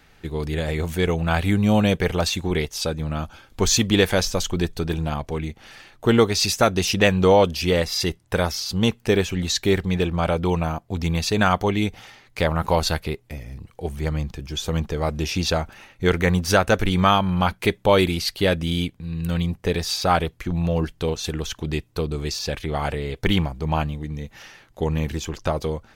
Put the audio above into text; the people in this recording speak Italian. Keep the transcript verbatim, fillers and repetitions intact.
direi, ovvero una riunione per la sicurezza di una possibile festa a scudetto del Napoli. Quello che si sta decidendo oggi è se trasmettere sugli schermi del Maradona Udinese-Napoli, che è una cosa che eh, ovviamente giustamente va decisa e organizzata prima, ma che poi rischia di non interessare più molto se lo scudetto dovesse arrivare prima, domani, quindi con il risultato